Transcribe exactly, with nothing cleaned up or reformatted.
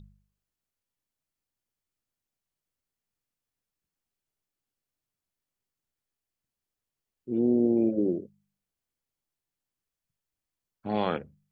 おお、はい。